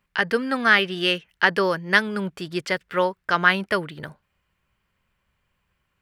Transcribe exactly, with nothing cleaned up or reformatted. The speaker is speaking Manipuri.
ꯑꯗꯨꯝ ꯅꯨꯡꯉꯥꯏꯔꯤꯌꯦ, ꯑꯗꯣ ꯅꯪ ꯅꯨꯡꯇꯤꯒꯤ ꯆꯠꯄ꯭ꯔꯣ? ꯀꯃꯥꯏ ꯇꯧꯔꯤꯅꯣ?